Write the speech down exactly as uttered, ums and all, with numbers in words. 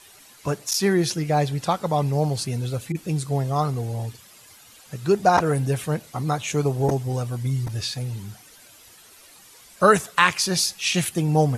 But seriously, guys, we talk about normalcy, and there's a few things going on in the world. Like good, bad, or indifferent, I'm not sure the world will ever be the same. Earth axis shifting moment.